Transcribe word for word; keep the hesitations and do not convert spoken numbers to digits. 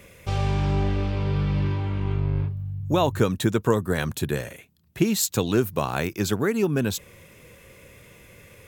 Welcome to the program today. Peace to Live By is a radio ministry.